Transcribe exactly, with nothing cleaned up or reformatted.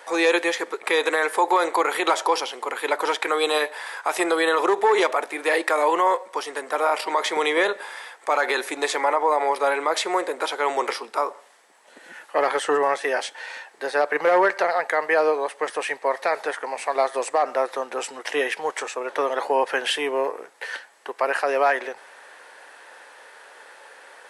Diario tienes que, que tener el foco en corregir las cosas, en corregir las cosas que no viene haciendo bien el grupo y a partir de ahí cada uno pues intentar dar su máximo nivel para que el fin de semana podamos dar el máximo e intentar sacar un buen resultado. Hola Jesús, buenos días. Desde la primera vuelta han cambiado dos puestos importantes como son las dos bandas donde os nutríais mucho, sobre todo en el juego ofensivo, tu pareja de baile.